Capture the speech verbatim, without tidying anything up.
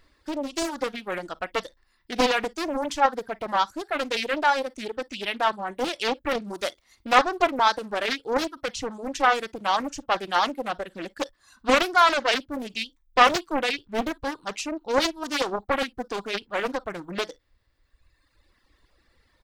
இந்நிதி உதவி வழங்கப்பட்டது. இதையடுத்து மூன்றாவது கட்டமாக கடந்த இரண்டாயிரத்தி இருபத்தி இரண்டாம் ஆண்டு ஏப்ரல் முதல் நவம்பர் மாதம் வரை ஓய்வு பெற்ற மூன்றாயிரத்து நானூற்று பதினான்கு நபர்களுக்கு வருங்கால வைப்பு நிதி, பணிக்குடை, விடுப்பு மற்றும் ஓய்வூதிய ஒப்படைப்பு தொகை வழங்கப்பட உள்ளது.